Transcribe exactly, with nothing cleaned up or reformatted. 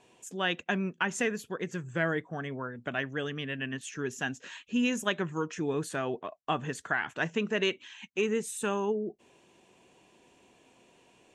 It's like, I'm, I say this word, it's a very corny word, but I really mean it in its truest sense. He is like a virtuoso of his craft. I think that it, it is so